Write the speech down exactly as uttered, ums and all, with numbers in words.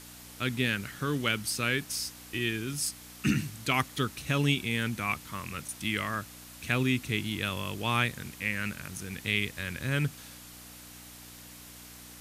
Again, her website is D R kelly ann dot com. That's D R Kelly, K E L L Y, and Ann as in A N N.